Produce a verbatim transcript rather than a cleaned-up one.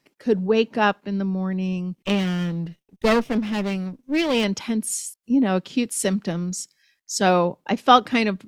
could wake up in the morning and go from having really intense, you know, acute symptoms. So I felt kind of